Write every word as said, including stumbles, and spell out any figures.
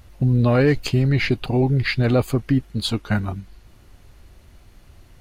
Um neue chemische Drogen schneller verbieten zu können.